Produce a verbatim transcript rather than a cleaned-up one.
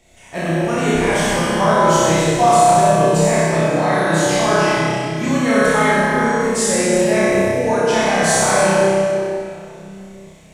And with plenty of passion for cargo space, plus available tech like wireless charging, you and your entire crew can stay connected. Or check out a stylish